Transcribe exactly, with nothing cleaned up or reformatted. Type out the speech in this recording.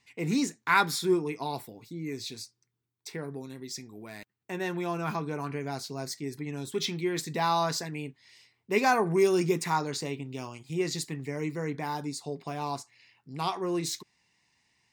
And he's absolutely awful. He is just terrible in every single way. And then we all know how good Andrei Vasilevsky is. But, you know, switching gears to Dallas, I mean, they got to really get Tyler Seguin going. He has just been very, very bad these whole playoffs. Not really scoring.